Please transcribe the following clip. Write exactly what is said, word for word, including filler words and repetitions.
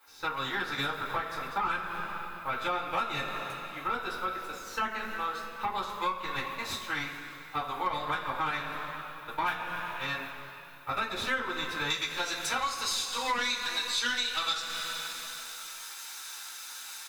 Several years ago, for quite some time, by John Bunyan. He wrote this book. It's the second most published book in the history of the world, right behind the Bible. And I'd like to share it with you today because it tells the story and the journey of a